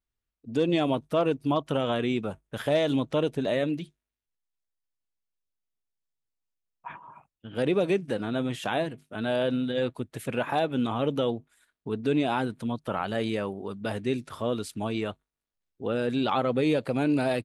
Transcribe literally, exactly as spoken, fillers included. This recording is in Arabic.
الدنيا مطرت مطرة غريبة، تخيل مطرت الأيام دي. غريبة جدا، أنا مش عارف. أنا ال- كنت في الرحاب النهاردة و... والدنيا قعدت تمطر عليا واتبهدلت خالص مية. والعربية كمان